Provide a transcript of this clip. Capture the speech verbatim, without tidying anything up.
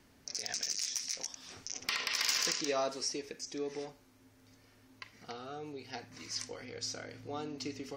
damage. Ugh. Tricky odds. We'll see if it's doable. Um, we had these four here. Sorry, one, two, three, four.